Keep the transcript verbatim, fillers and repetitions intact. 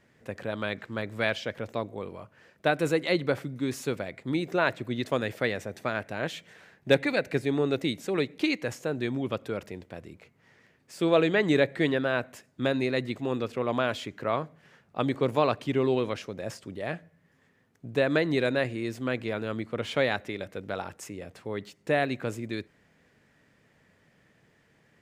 meg, meg versekre tagolva. Tehát ez egy egybefüggő szöveg. Mi itt látjuk, hogy itt van egy fejezetváltás, de a következő mondat így szól, hogy két esztendő múlva történt pedig. Szóval, hogy mennyire könnyen átmennél egyik mondatról a másikra, amikor valakiről olvasod ezt, ugye? De mennyire nehéz megélni, amikor a saját életedbe látsz ilyet, hogy telik az idő.